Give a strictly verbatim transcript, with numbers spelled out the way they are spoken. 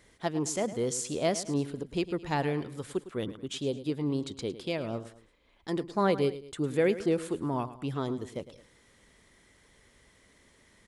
Having said this, he asked me for the paper pattern of the footprint which he had given me to take care of, and applied it to a very clear footmark behind the thicket.